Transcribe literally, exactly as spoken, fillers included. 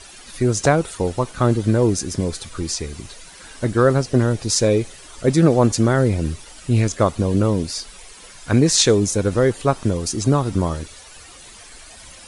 It feels doubtful what kind of nose is most appreciated. A girl has been heard to say, "I do not want to marry him, he has got no nose." And this shows that a very flat nose is not admired.